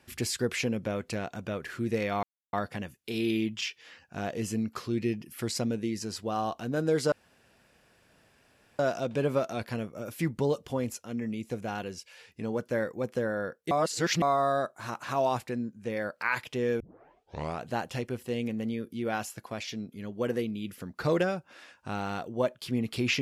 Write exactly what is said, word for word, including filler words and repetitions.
description about uh, about who they are. Our kind of age uh, is included for some of these as well. And then there's a a, a bit of a, a kind of a few bullet points underneath of that is, you know, what their what their search are, how, how often they're active, uh, that type of thing. And then you you ask the question, you know, what do they need from CODA? Uh, what communication